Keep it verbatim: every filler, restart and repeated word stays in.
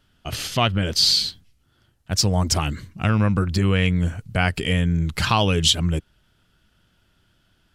Uh, five minutes. That's a long time. I remember doing back in college. I'm going to